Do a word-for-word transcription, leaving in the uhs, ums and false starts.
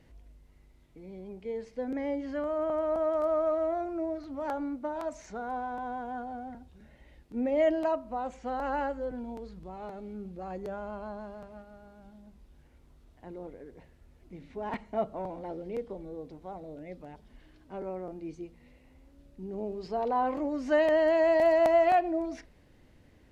En aquesta maison nos vam passar, me la passada nos vam ballar. Alors, des fois, on l'a donné comme d'autres fois, on ne la donnait pas. Alors on disait, nous à la rosée, nous